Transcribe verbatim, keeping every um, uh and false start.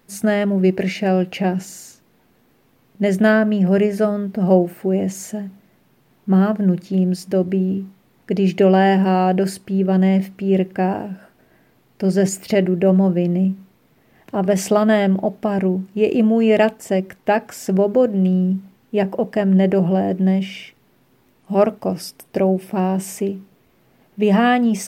Snému vypršel čas. Neznámý horizont houfuje se. Mávnutím zdobí, když doléhá dospívané v pírkách, to ze středu domoviny. A ve slaném oparu je i můj Racek tak svobodný, jak okem nedohlédneš. Horkost troufá si, vyhání z